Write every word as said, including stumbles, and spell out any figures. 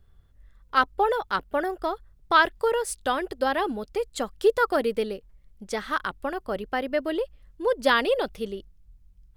ଆପଣ ଆପଣଙ୍କ parkour stunt ଦ୍ୱାରା ମୋତେ ଚକିତ କରିଦେଲେ, ଯାହା ଆପଣ କରିପାରିବେ ବୋଲି ମୁଁ ଜାଣି ନଥିଲି।